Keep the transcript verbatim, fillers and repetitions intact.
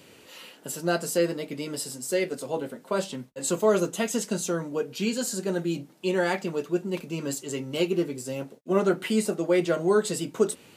This is not to say that Nicodemus isn't saved. That's a whole different question. And so far as the text is concerned, what Jesus is going to be interacting with with Nicodemus is a negative example. One other piece of the way John works is he puts